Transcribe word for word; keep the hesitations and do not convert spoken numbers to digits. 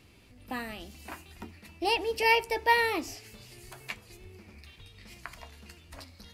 Fine. Let me drive the bus.